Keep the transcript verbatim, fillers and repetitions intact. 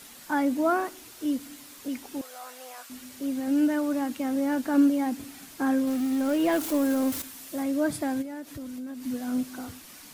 aigua i, i colònia. I vam veure que havia canviat l'olor i el color. L'aigua s'havia tornat blanca.